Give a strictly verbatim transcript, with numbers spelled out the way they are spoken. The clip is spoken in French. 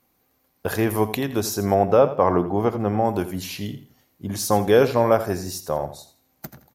Révoqué de ses mandats par le gouvernement de Vichy, il s'engage dans la Résistance.